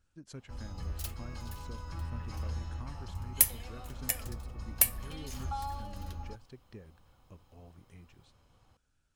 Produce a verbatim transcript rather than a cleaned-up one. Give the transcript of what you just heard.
It's such a family as to find oneself confronted by a Congress made up of representatives of the imperial myths and the majestic dead of all the ages.